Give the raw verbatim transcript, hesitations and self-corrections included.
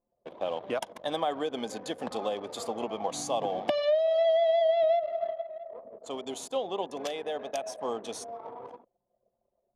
pedal. Yep. And then my rhythm is a different delay with just a little bit more subtle. So there's still a little delay there, but that's for just